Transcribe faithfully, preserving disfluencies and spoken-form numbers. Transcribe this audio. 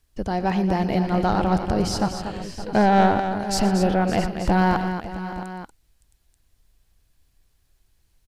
tai vähintään ennalta arvattavissa öö, sen verran, että